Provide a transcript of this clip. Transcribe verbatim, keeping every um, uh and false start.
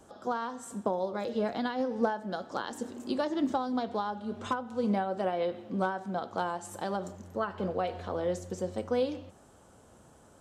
glass bowl right here, and I love milk glass. If you guys have been following my blog, you probably know that I love milk glass. I love black and white colors specifically.